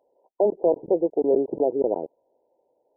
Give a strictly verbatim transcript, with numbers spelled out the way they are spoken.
en força documents medievals.